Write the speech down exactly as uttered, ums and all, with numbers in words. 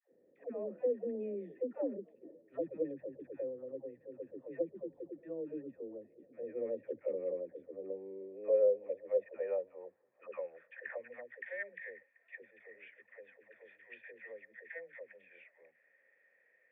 Трёх разумнейшей казки. Natomiast wszyscy czekają na rodzeństwo Chojaki, to miało życie ułatwić. Będziemy mać przeprawować, że będą nagrywać najrazu do domów. Czekamy na pekełkę. Kiedy to już w końcu, bo to z dwóch stron drogi pekełka będzie szło.